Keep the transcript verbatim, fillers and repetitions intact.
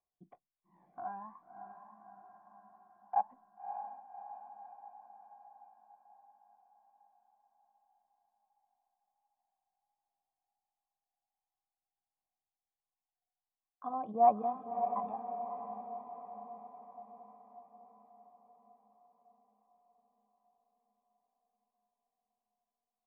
Heeh. Apa? Oh, iya iya, ada.